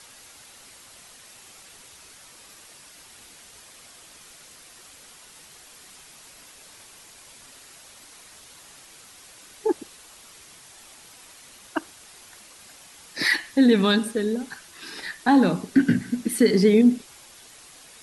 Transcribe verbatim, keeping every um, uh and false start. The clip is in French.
Elle est bonne celle-là. Alors, c'est- j'ai une